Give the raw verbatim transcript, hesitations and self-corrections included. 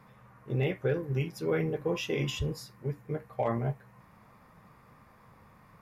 In April, Leeds were in negotiations with McCormack.